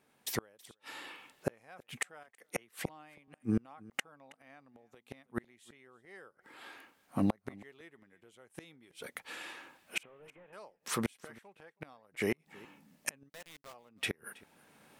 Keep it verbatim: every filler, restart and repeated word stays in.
threats. They have to track a flying nocturnal animal they can't really see or hear. Unlike B J Liederman, who does our theme music. So they get help from special technology and many volunteers.